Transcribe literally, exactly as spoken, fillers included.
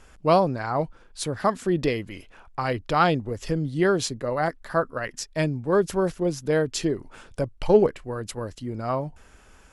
Well now, Sir Humphrey Davy, I dined with him years ago at Cartwright's, and Wordsworth was there too, the poet Wordsworth, you know.